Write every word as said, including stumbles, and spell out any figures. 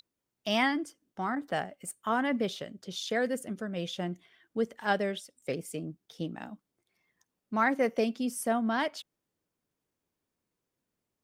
And Martha is on a mission to share this information with others facing chemo. Martha, thank you so much.